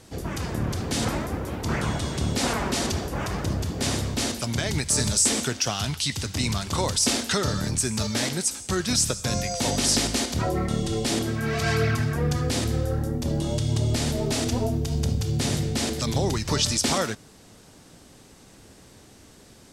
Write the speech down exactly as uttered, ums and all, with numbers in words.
The magnets in a synchrotron keep the beam on course. Currents in the magnets produce the bending force. The more we push these particles,